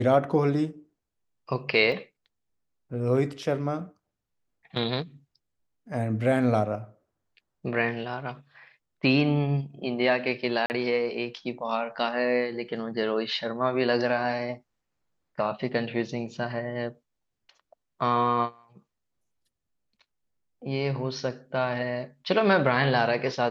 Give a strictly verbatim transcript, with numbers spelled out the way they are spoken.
Virat Kohli, okay, Rohit Sharma hmm and Brian Lara. Brian Lara. तीन India के खिलाड़ी है, एक ही बाहर का है, लेकिन मुझे रोहित शर्मा भी लग रहा है। काफी कंफ्यूजिंग सा है। आ, ये हो सकता है, चलो मैं ब्रायन लारा के साथ